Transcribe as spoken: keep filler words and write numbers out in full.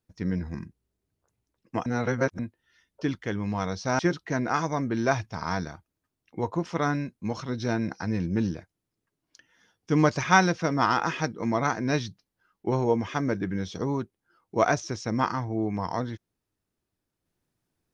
منهم، وأن رفض تلك الممارسات شركا أعظم بالله تعالى وكفرا مخرجا عن الملة. ثم تحالف مع أحد أمراء نجد وهو محمد بن سعود، وأسس معه ما عرف